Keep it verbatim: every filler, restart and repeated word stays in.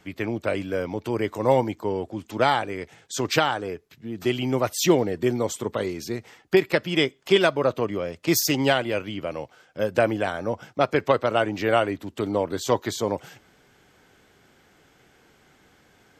ritenuta il motore economico, culturale, sociale dell'innovazione del nostro paese, per capire che laboratorio è, che segnali arrivano eh, da Milano, ma per poi parlare in generale di tutto il nord. E so che sono